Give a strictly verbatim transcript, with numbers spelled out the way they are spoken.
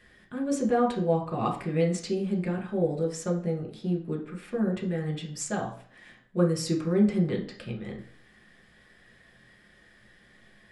I was about to walk off, convinced he had got hold of something he would prefer to manage himself, when the superintendent came in.